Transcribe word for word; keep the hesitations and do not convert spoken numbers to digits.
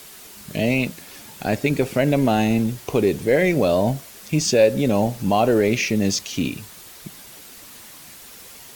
right? I think a friend of mine put it very well. He said, you know, moderation is key.